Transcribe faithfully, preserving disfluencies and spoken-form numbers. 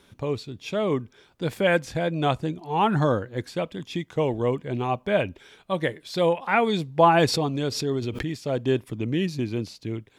Posts that showed the feds had nothing on her except that she co-wrote an op-ed. Okay, so I was biased on this. There was a piece I did for the Mises Institute